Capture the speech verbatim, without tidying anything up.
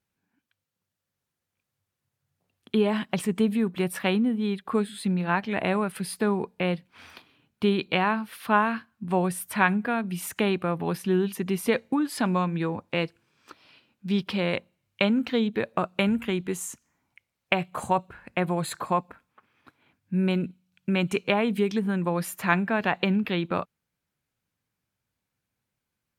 Ja, altså det vi jo bliver trænet i et kursus i mirakler, er jo at forstå, at det er fra vores tanker, vi skaber vores ledelse. Det ser ud som om jo, at vi kan angribe og angribes af krop, af vores krop. Men, men det er i virkeligheden vores tanker, der angriber.